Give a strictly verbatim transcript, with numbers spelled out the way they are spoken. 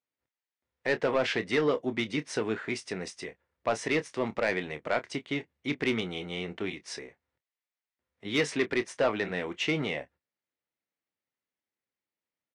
Это ваше дело убедиться в их истинности посредством правильной практики и применения интуиции. Если представленное учение